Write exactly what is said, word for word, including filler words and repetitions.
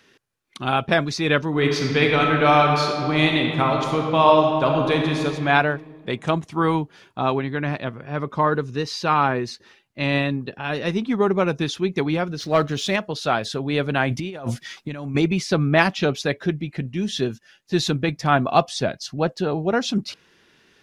Uh, Pam, we see it every week. Some big underdogs win in college football. Double digits, doesn't matter. They come through uh, when you're going to have, have a card of this size. And I, I think you wrote about it this week that we have this larger sample size. So we have an idea of, you know, maybe some matchups that could be conducive to some big time upsets. What uh, what are some teams